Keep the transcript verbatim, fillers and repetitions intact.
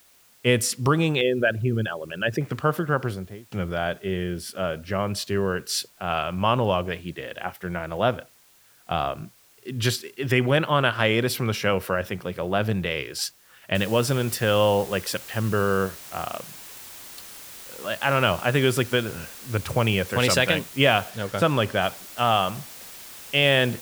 it's bringing in that human element. I think the perfect representation of that is uh, Jon Stewart's uh, monologue that he did after nine eleven. Um, just they went on a hiatus from the show for I think like eleven days, and it wasn't until like September. Uh, I don't know. I think it was like the the twentieth or twenty-second? Something. Yeah, okay. Something like that. Um, and